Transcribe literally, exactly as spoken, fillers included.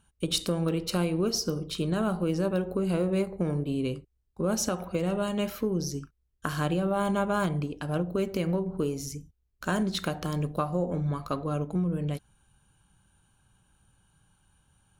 Ekitongore kya Iweso kiine abahwezi abarikwehayo bekundiire kubaasa kuhera abaana efuuzi ahari abaana abandi abarikwetenga obuhwezi kandi kikatandikwaho omu mwaka gwa rukumi rwenda